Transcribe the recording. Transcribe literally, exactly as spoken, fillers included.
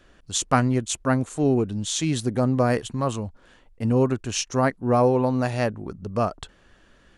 The Spaniard sprang forward and seized the gun by its muzzle, in order to strike Raoul on the head with the butt.